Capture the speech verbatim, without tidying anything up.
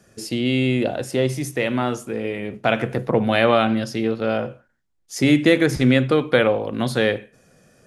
Sí, sí hay sistemas de, para que te promuevan y así, o sea, sí tiene crecimiento, pero no sé.